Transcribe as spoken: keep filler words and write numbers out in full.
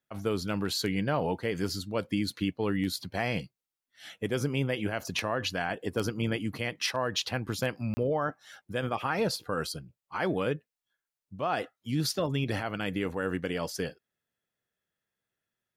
have those numbers so you know, okay, this is what these people are used to paying. It doesn't mean that you have to charge that. It doesn't mean that you can't charge ten percent more than the highest person. I would, but you still need to have an idea of where everybody else is.